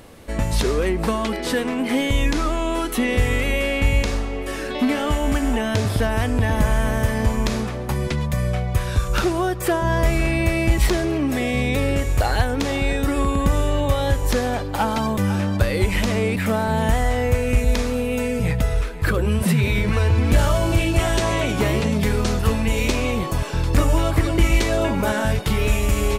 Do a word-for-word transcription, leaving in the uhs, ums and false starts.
ช่วยบอกฉันให้รู้ทีเหงามันนานแสนนานหัวใจฉันมีแต่ไม่รู้ว่าจะเอาไปให้ใครคนที่มันเหงาง่ายๆยังอยู่ตรงนี้ตัวคนเดียวมากี่